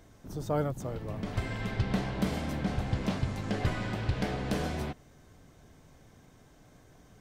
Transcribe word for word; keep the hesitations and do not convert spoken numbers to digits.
zu seiner Zeit war.